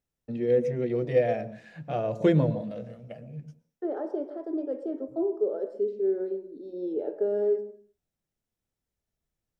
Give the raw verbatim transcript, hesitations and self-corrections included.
感觉这个有点呃灰蒙蒙的那种感觉。对，而且它的那个建筑风格其实也跟